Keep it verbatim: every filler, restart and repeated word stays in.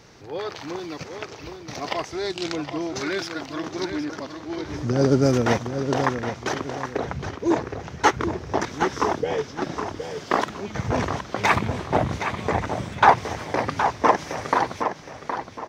Вот мы на, вот мы на последнем льду, близко друг к другу не подходим. Да, да, да, да, да, да, да, да, да.